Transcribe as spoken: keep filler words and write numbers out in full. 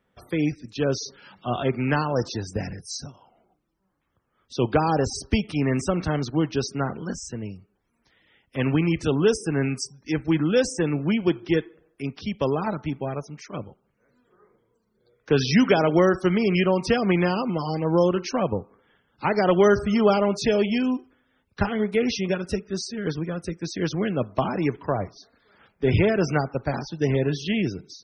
Faith just uh, acknowledges that it's so. So God is speaking, and sometimes we're just not listening. And we need to listen. And if we listen, we would get and keep a lot of people out of some trouble. Because you got a word for me and you don't tell me, now I'm on the road of trouble. I got a word for you, I don't tell you. Congregation, you got to take this serious. We got to take this serious. We're in the body of Christ. The head is not the pastor, the head is Jesus.